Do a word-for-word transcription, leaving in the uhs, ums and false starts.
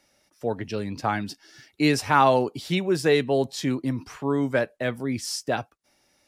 four gajillion times, is how he was able to improve at every step